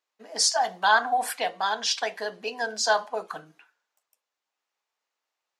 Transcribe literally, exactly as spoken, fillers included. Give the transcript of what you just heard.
ist ein Bahnhof der Bahnstrecke Bingen–Saarbrücken.